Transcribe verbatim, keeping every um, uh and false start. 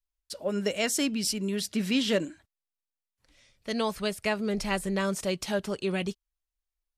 on the S A B C News Division. The North West government has announced a total eradication